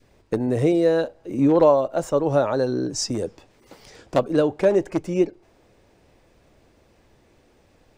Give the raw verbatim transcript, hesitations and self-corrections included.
إن هي يرى أثرها على الثياب. طب لو كانت كتير